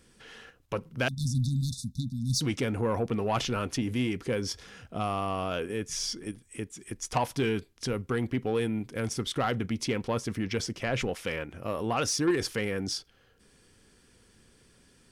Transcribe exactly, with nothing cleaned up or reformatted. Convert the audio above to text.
But that doesn't do much for people this weekend who are hoping to watch it on T V, because uh, it's it, it's it's tough to to bring people in and subscribe to B T N Plus if you're just a casual fan. Uh, a lot of serious fans